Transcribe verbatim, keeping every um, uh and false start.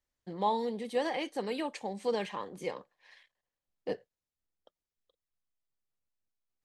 很懵，你就觉得哎，怎么又重复的场景？呃